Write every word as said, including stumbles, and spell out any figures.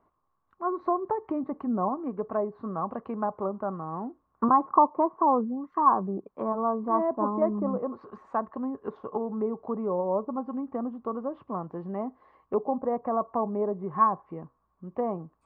Mas o sol não tá quente aqui não, amiga, pra isso não, pra queimar a planta não. Mas qualquer solzinho, sabe? Elas já É, porque aquilo, são. eu, você sabe que eu, não, eu sou meio curiosa, mas eu não entendo de todas as plantas, né? Eu comprei aquela palmeira de ráfia, não tem?